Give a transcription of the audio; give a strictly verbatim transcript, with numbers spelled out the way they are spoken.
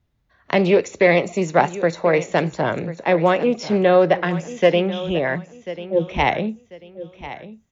and you experience these respiratory symptoms, I want you to know that I'm sitting here, okay, okay.